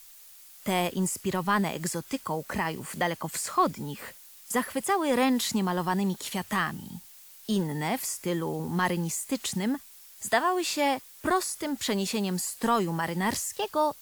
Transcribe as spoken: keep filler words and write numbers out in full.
Te inspirowane egzotyką krajów dalekowschodnich zachwycały ręcznie malowanymi kwiatami. Inne w stylu marynistycznym zdawały się prostym przeniesieniem stroju marynarskiego